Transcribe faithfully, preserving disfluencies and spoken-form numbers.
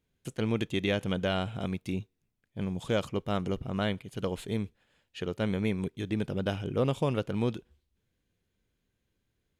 התלמוד את ידיעת המדע האמיתי. הוא מוכיח לא פעם ולא פעמיים כיצד הרופאים של אותם ימים יודעים את המדע הלא נכון, והתלמוד